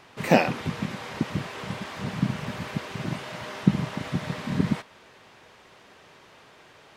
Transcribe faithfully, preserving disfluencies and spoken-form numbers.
Can.